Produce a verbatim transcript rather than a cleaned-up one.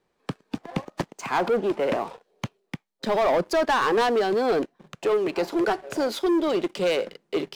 자극이 돼요. 저걸 어쩌다 안 하면은 좀 이렇게 손 같은 손도 이렇게 이렇게